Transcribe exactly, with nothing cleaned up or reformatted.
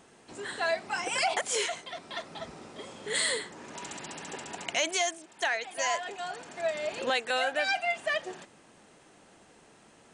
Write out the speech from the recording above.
To start by it. It just starts it. Let go of the spray. Let go of the...